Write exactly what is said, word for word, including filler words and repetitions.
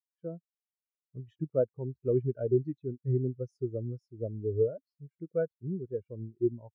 Und ein Stück weit kommt, glaube ich, mit Identity und Payment was zusammen, was zusammengehört. Ein Stück weit, hm, wurde ja schon eben auch